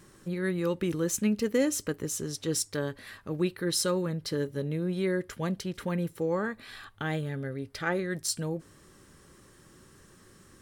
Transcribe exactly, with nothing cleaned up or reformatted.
Year you'll be listening to this, but this is just a, a week or so into the new year twenty twenty-four. I am a retired snow